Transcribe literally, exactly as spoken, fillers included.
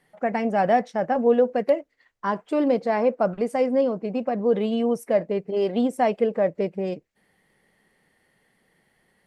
का टाइम ज्यादा अच्छा था। वो लोग पता है एक्चुअल में चाहे पब्लिसाइज नहीं होती थी पर वो रीयूज करते थे, रिसाइकिल करते थे।